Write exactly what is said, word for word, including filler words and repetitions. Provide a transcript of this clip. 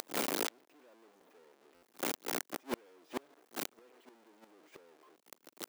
Tirano di gioco, Tiresia, vecchio individuo gioco,